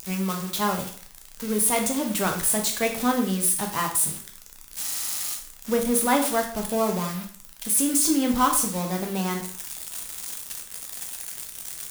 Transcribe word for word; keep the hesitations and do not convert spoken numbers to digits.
during Monticelli, who was said to have drunk such great quantities of absinthe. With his life work before one, it seems to me impossible that a man